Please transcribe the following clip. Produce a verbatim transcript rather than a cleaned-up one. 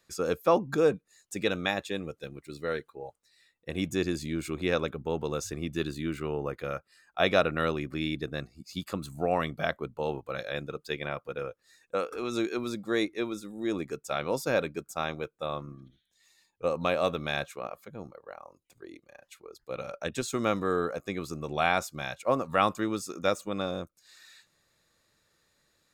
So it felt good to get a match in with him, which was very cool. And he did his usual. He had like a boba list, and he did his usual, like a, I got an early lead, and then he, he comes roaring back with boba, but I, I ended up taking out. But uh, uh, it was a, it was a great, it was a really good time. I also had a good time with um uh, my other match. Well, I forget what my round three match was, but uh, I just remember, I think it was in the last match. Oh, no, round three was, that's when uh